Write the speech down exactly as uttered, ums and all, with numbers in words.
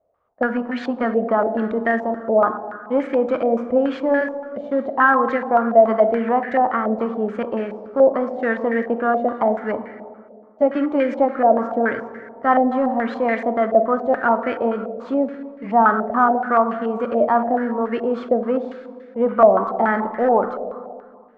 Kavi Khushi Kavi Gum in two thousand one received a special shout-out from the, the director and his co-stars Hrithik Roshan as well. Talking to Instagram stories, Karan Johar shares that the poster of a Jifran Khan from his upcoming movie Ishq Vish Reborn and Old